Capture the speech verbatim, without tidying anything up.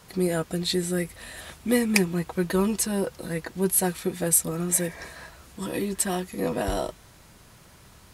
me up, and she's like, "Man, man, like we're going to like Woodstock Fruit Festival," and I was like, "What are you talking about?"